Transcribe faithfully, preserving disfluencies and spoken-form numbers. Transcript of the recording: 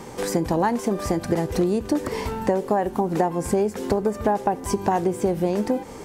cem por cento online, cem por cento gratuito. Então eu quero convidar vocês todas para participar desse evento.